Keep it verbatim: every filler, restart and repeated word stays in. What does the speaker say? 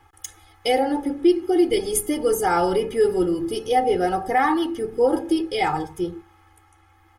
Erano più piccoli degli stegosauri più evoluti e avevano crani più corti e alti.